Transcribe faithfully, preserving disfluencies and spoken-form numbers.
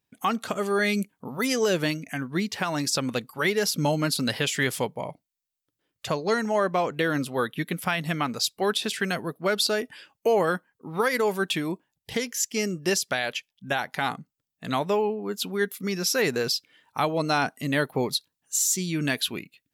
uncovering, reliving, and retelling some of the greatest moments in the history of football. To learn more about Darren's work, you can find him on the Sports History Network website or right over to pigskin dispatch dot com. And although it's weird for me to say this, I will not, in air quotes, see you next week.